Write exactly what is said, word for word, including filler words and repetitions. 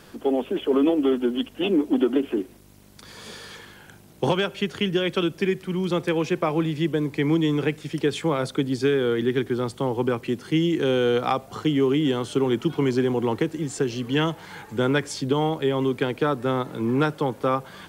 se prononcer sur le nombre de, de victimes ou de blessés. Robert Pietri, le directeur de Télé Toulouse, interrogé par Olivier Benkemoun. Il y a une rectification à ce que disait euh, il y a quelques instants Robert Pietri. Euh, a priori, hein, selon les tout premiers éléments de l'enquête, il s'agit bien d'un accident et en aucun cas d'un attentat.